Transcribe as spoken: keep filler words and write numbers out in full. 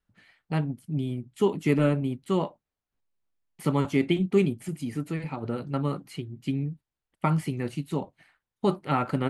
那你做觉得你做什么决定对你自己是最好的，那么请尽放心的去做，或啊、可能